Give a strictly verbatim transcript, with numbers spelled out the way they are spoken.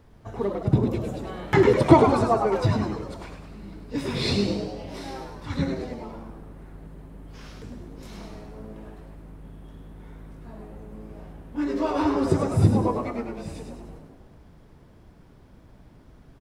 kurabata tugutuza twakoze bazwe cyane yesashi mane twabahanuzi bazima bavuga ibintu bisi